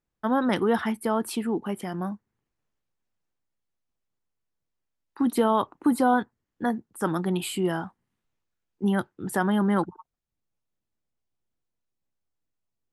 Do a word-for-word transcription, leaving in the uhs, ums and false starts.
咱们每个月还交七十五块钱吗？不交不交，那怎么给你续啊？你咱们又没有。